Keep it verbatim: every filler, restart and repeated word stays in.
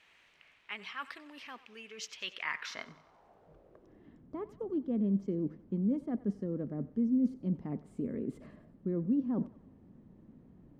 And how can we help leaders take action? That's what we get into in this episode of our Business Impact Series, where we help